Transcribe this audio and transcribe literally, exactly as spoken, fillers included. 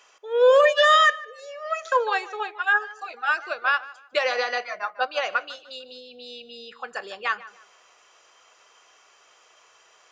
อุ้ยเลิศอุ้ยสวยสวยมากสวยมากสวยมากเดี๋ยวเดี๋ยวเดี๋ยวเดี๋ยวแล้วมีอะไรบ้างมีมีมีมีมีคนจัดเลี้ยงยัง